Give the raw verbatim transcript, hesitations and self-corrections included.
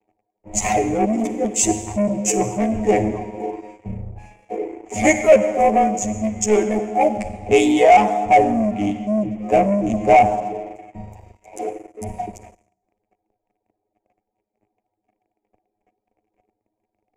자연은 역시 분주한데 해가 떨어지기 전에 꼭 해야 할 일이 있답니다.